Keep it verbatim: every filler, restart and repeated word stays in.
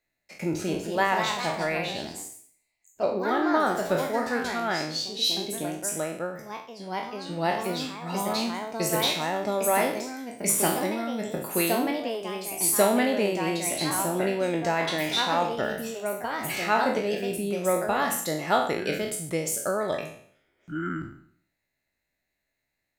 complete lavish preparations. But one month before her time, she begins labor. What is what is wrong? Is the child all right? Is something wrong with the queen? So many babies, so many babies, and so many women died during childbirth. And how could the baby be robust and healthy if it's this early? Mm.